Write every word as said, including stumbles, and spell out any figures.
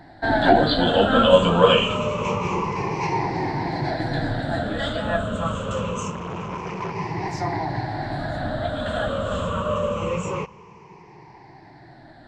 Doors will open on the right.